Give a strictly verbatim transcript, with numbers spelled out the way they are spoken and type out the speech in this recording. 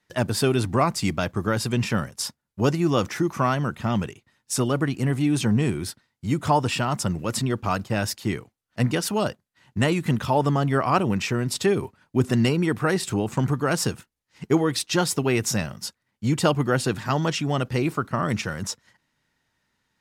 Episode is brought to you by Progressive Insurance. Whether you love true crime or comedy, celebrity interviews or news, you call the shots on what's in your podcast queue. And guess what? Now you can call them on your auto insurance too with the Name Your Price tool from Progressive. It works just the way it sounds. You tell Progressive how much you want to pay for car insurance.